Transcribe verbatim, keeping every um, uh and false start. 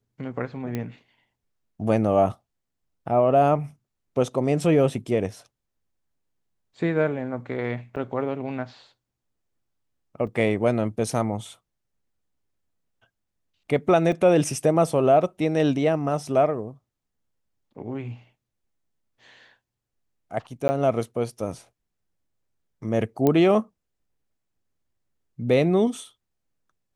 Me parece muy bien. Bueno, va. Ahora, pues comienzo yo si quieres. Sí, dale, en lo que recuerdo algunas. Ok, bueno, empezamos. ¿Qué planeta del sistema solar tiene el día más largo? Uy, Aquí te dan las respuestas. ¿Mercurio, Venus,